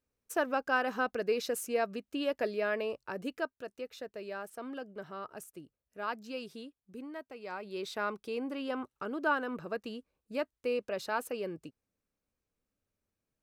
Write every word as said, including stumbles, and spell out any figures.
सर्वकारः प्रदेशस्य वित्तीयकल्याणे अधिकप्रत्यक्षतया संलग्नः अस्ति, राज्यैः भिन्नतया येषां केन्द्रीयम् अनुदानं भवति यत् ते प्रशासयन्ति।